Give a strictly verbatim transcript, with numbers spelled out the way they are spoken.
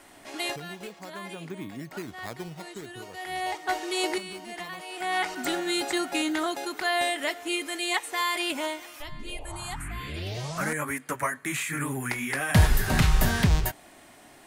전국의 화정장들이 일대일 가동 확보에 들어갔습니다. अरे अभी तो पार्टी शुरू हुई है।